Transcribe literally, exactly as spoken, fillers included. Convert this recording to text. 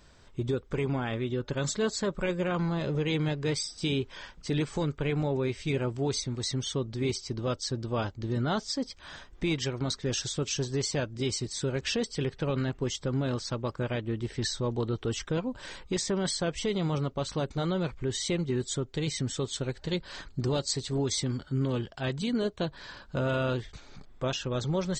Идет прямая видеотрансляция программы «Время гостей». Телефон прямого эфира восемь восемьсот двести двадцать два двенадцать. Пейджер в Москве шестьсот шестьдесят десять сорок шесть. Электронная почта mail собака радио дефис свобода точка ру. СМС-сообщение можно послать на номер плюс семь девятьсот три семьсот сорок три двадцать восемь ноль один. Это... Э, ваша возможность